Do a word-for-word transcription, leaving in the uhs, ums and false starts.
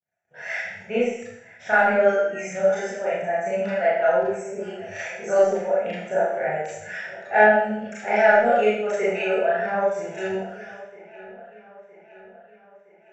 This carnival is not just for entertainment, like I always say, it's also for enterprise. Um, I have not yet posted a video on how to do